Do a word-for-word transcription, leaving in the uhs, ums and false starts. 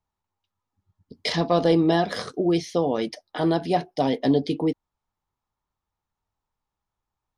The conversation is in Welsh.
Cafodd ei merch wyth oed anafiadau yn y digwyddiad.